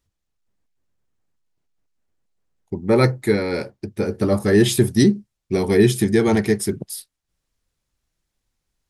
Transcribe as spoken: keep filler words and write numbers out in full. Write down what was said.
خد بالك، آه، انت انت لو خيشت في دي، لو خيشت في دي يبقى انا كده كسبت.